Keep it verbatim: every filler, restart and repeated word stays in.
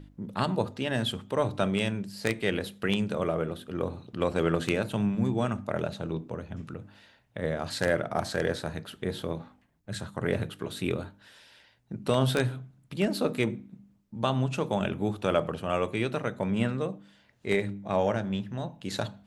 Ambos tienen sus pros. También sé que el sprint o la velo- los, los de velocidad son muy buenos para la salud, por ejemplo. Eh, hacer, hacer esas, ex- esos, esas corridas explosivas. Entonces, pienso que va mucho con el gusto de la persona. Lo que yo te recomiendo es ahora mismo, quizás